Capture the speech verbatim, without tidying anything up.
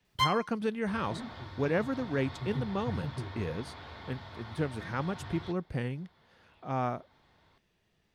Power comes into your house, whatever the rate in the moment is, in, in terms of how much people are paying, uh,